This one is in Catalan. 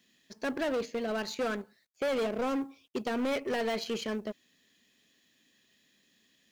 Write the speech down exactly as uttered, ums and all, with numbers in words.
Està previst fer la versió en C D ROM i també la de seixanta.